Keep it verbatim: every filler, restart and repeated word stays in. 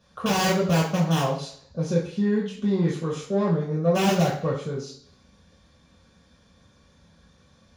crowd about the house as if huge bees were swarming in the lilac bushes.